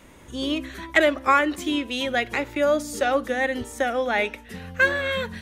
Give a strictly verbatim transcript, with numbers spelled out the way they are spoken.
and I'm on T V. Like, I feel so good and so like, ah,